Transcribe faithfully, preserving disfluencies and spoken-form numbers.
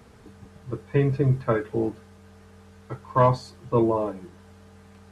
The painting titled "Across the Line".